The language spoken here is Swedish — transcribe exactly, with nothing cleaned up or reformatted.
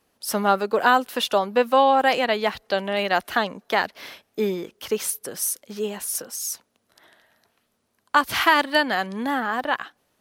som övergår allt förstånd. Bevara era hjärtan och era tankar i Kristus Jesus. Att Herren är nära.